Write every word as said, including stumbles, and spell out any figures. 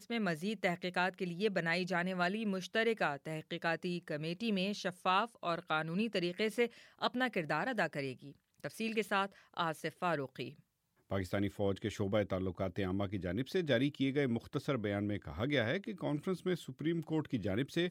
इसमें मज़ीद तहक़ीक़ात के लिए बनाई जाने वाली मुश्तरका तहक़ीक़ाती कमेटी में शफ़ाफ़ और क़ानूनी तरीक़े से अपना किरदार अदा करेगी। तफ़सील के साथ आसिफ फ़ारूक़ी। पाकिस्तानी फ़ौज के शोबा ताल्लुकात आमा की जानिब से जारी किए गए मुख्तसर बयान में कहा गया है कि कॉन्फ्रेंस में सुप्रीम कोर्ट की जानिब से